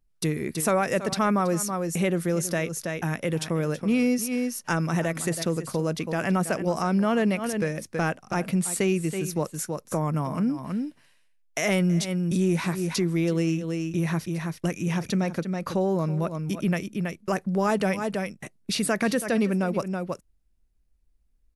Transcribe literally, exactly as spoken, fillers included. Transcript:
do. do. So I, at so the time, at the I, was time I was head of real head estate, of real estate uh, editorial uh, at News. News. Um, I had um, access I had to all the CoreLogic data. And I thought, well, I'm not an expert, expert but I can I see can this see is what's, what's gone on. on. And, and you have you to have really, to really, you have, you have, like, you have to make have a to make call on what, on what you know, you know, like, why don't, why don't? She's like, I just, I don't, just even don't even know what, know what.